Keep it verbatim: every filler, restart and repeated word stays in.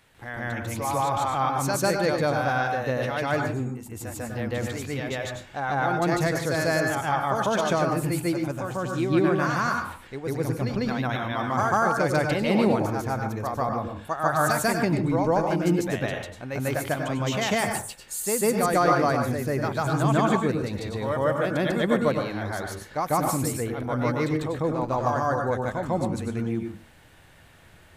parenting slot. On the subject of uh, the child who is sent down to sleep yet, uh, one texter says, our first child didn't sleep for the first year and a half. It was, it was a complete nightmare. My heart goes out to anyone who's having this problem. For our second, we brought them into the bed, and they slept on my chest. Sid's guidelines say that that's not a good thing to do. However, it meant everybody in the house got some sleep and were able to cope with all the hard work that comes with a new